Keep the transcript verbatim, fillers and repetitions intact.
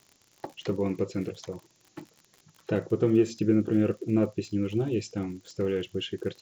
чтобы он по центру встал. Так, потом, если тебе, например, надпись не нужна, если там вставляешь большие картинки,